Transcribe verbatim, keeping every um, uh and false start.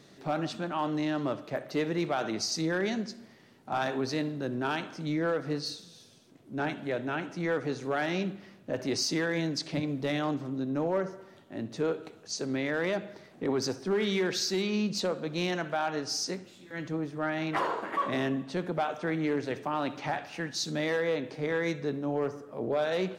punishment on them of captivity by the Assyrians. Uh, it was in the ninth year of his ninth, yeah, ninth year of his reign that the Assyrians came down from the north and took Samaria. It was a three-year siege, so it began about his sixth year into his reign and took about three years. They finally captured Samaria and carried the north away.